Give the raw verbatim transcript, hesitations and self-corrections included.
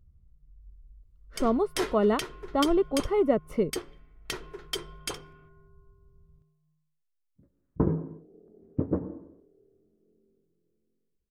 সমস্ত কলা তাহলে কোথায় যাচ্ছে?